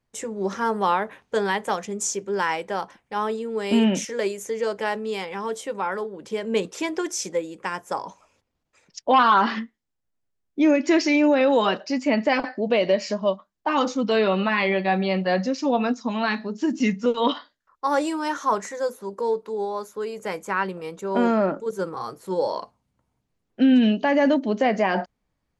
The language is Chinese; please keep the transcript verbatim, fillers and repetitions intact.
去武汉玩，本来早晨起不来的，然后因为嗯，吃了一次热干面，然后去玩了五天，每天都起得一大早。哇，因为就是因为我之前在湖北的时候，到处都有卖热干面的，就是我们从来不自己做。哦，因为好吃的足够多，所以在家里面就嗯不怎么做。嗯，大家都不在家